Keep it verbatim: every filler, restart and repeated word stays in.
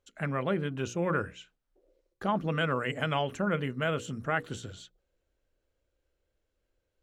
and related disorders, complementary and alternative medicine practices.